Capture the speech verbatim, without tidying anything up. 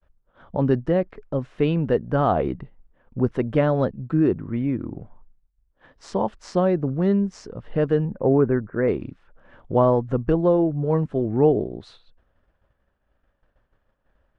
on the deck of fame that died, with the gallant good Ryu. Soft sigh the winds of heaven o'er their grave, while the billow mournful rolls.